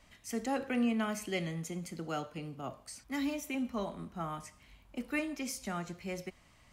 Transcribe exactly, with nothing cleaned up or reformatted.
So don't bring your nice linens into the whelping box. Now here's the important part. If green discharge appears